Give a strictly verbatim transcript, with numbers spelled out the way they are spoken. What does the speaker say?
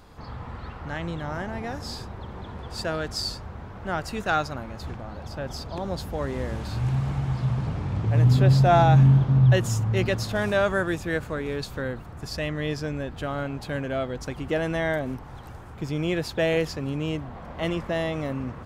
ninety-nine, I guess. So it's, no, two thousand, I guess we bought it. So it's almost four years. And it's just, uh, it's it gets turned over every three or four years for the same reason that John turned it over. It's like you get in there and, because you need a space and you need anything, and